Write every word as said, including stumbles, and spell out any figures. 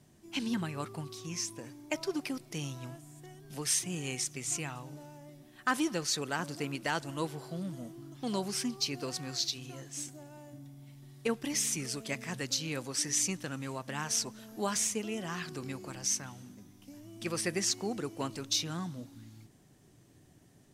É minha maior conquista. É tudo o que eu tenho. Você é especial. A vida ao seu lado tem me dado um novo rumo, um novo sentido aos meus dias. Eu preciso que a cada dia você sinta no meu abraço o acelerar do meu coração. Que você descubra o quanto eu te amo